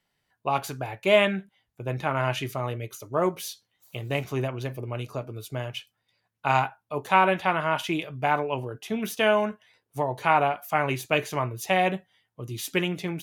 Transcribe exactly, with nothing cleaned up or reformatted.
locks it back in, but then Tanahashi finally makes the ropes, and thankfully that was it for the money clip in this match. Uh, Okada and Tanahashi battle over a tombstone before Okada finally spikes him on his head with the spinning tombstone.